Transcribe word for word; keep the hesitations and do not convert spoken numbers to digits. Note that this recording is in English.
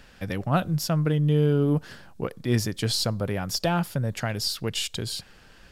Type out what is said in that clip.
Are they wanting somebody new? What is it? Just somebody on staff and they're trying to switch to